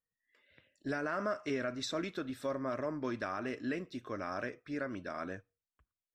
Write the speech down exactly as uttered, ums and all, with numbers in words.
La lama era di solito di forma romboidale, lenticolare, piramidale.